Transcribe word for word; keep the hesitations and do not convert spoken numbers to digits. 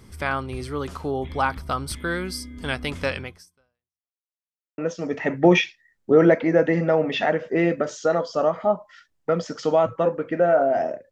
found these really cool black thumb screws, and I think that it makes the الناس ما بتحبوش ويقول لك ايه ده دهنه ومش عارف ايه، بس انا بصراحه بمسك صباع الطرب كده